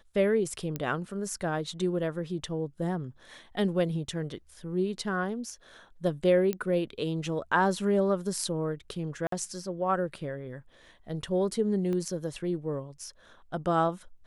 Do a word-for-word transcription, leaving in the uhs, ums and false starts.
Fairies came down from the sky to do whatever he told them, and when he turned it three times, the very great angel Azrael of the sword came dressed as a water carrier and told him the news of the three worlds, above,